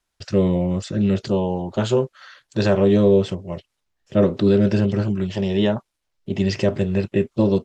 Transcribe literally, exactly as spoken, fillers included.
nuestros- en nuestro caso, desarrollo software. Claro, tú te metes en, por ejemplo, ingeniería y tienes que aprenderte todo,